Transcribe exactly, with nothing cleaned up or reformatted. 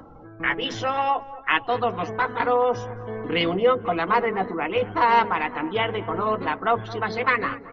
Aviso a todos los pájaros, reunión con la madre naturaleza para cambiar de color la próxima semana.